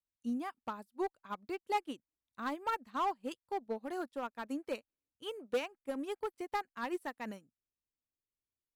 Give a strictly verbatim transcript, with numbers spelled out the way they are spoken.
ᱤᱧᱟᱹᱜ passbook update ᱞᱟᱹᱜᱤᱫ ᱟᱭᱢᱟ ᱫᱷᱟᱣ ᱦᱮᱡ ᱠᱚ ᱵᱚᱲᱦᱮ ᱦᱚᱪᱚ ᱟᱠᱟᱫᱤᱧᱛᱮ ᱤᱧ ᱵᱮᱝᱠ ᱠᱟᱹᱢᱤᱭᱟᱹ ᱠᱚ ᱪᱮᱛᱟᱱ ᱟᱹᱲᱤᱥ ᱟᱠᱟᱱᱟᱧ ᱾